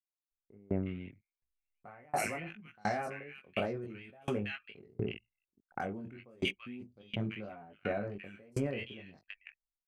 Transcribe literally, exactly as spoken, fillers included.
em, pagar, bueno, pagarles o por ahí brindarles eh, algún tipo de kit, por ejemplo, a creadores de contenido y decirles,